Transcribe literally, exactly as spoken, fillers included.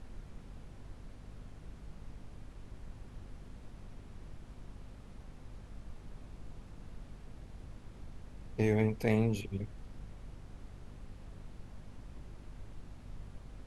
Eu entendi.